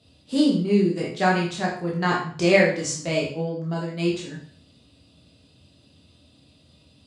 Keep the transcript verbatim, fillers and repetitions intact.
He knew that Johnny Chuck would not dare disobey Old Mother Nature.